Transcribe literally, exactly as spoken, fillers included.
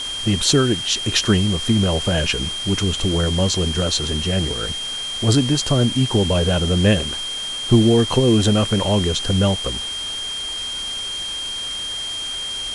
The absurd ex extreme of female fashion, which was to wear muslin dresses in January, was at this time equal by that of the men, who wore clothes enough in August to melt them.